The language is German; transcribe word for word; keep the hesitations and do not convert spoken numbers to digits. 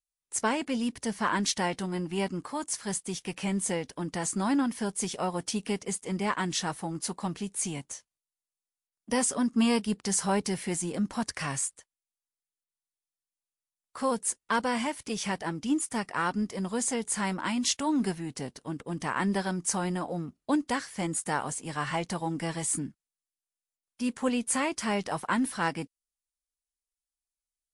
Zwei beliebte Veranstaltungen werden kurzfristig gecancelt und das neunundvierzig Euro Ticket ist in der Anschaffung zu kompliziert. Das und mehr gibt es heute für Sie im Podcast. Kurz, aber heftig hat am Dienstagabend in Rüsselsheim ein Sturm gewütet und unter anderem Zäune um- und Dachfenster aus ihrer Halterung gerissen. Die Polizei teilt auf Anfrage